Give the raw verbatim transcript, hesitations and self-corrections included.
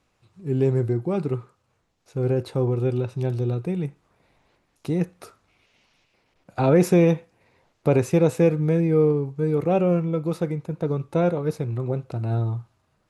El M P cuatro. Se habrá echado a perder la señal de la tele. ¿Qué es esto? A veces pareciera ser medio, medio raro en la cosa que intenta contar, a veces no cuenta nada.